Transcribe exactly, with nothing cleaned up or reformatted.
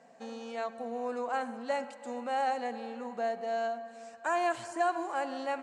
يقول أهلكت مالا لبدا أيحسب أن لم